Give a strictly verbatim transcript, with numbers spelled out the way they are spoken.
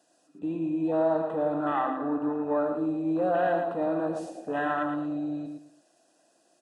إياك نعبد وإياك نستعين